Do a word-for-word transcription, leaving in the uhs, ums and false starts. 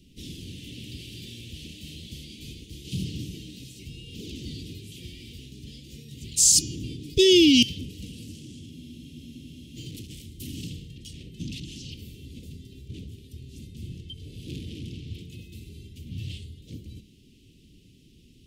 Speed.